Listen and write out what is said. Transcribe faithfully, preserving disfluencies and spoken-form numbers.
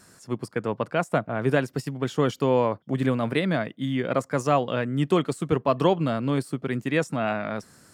с выпуска этого подкаста. Виталий, спасибо большое, что уделил нам время и рассказал не только супер подробно, но и супер интересно.